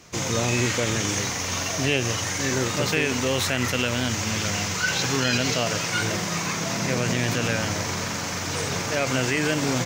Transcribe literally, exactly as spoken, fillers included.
जी जी बस ये दो सेंट चले हुए स्टूडेंट सारे के बाद जिमें चले हुए अपने रीजन